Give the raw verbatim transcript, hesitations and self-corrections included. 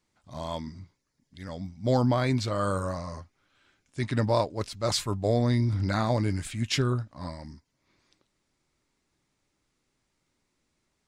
Um, you know, more minds are uh, thinking about what's best for bowling now and in the future. Um,